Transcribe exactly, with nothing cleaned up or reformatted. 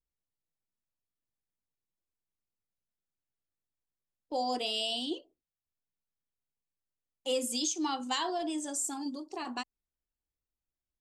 Porém, existe uma valorização do trabalho.